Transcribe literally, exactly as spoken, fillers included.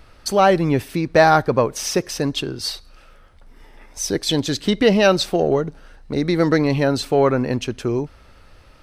Sliding your feet back about six inches. Six inches. Keep your hands forward. Maybe even bring your hands forward an inch or two.